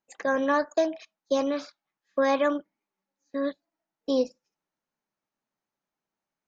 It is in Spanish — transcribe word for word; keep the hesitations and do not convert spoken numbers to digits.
desconocen quiénes fueron sus discípulos.